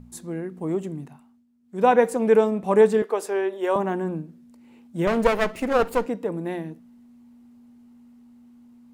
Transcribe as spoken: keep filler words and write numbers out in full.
모습을 보여줍니다. 유다 백성들은 버려질 것을 예언하는 예언자가 필요 없었기 때문에